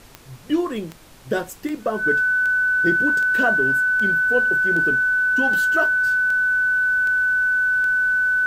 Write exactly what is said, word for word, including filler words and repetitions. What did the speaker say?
During that state banquet, they put candles in front of King Muslim to obstruct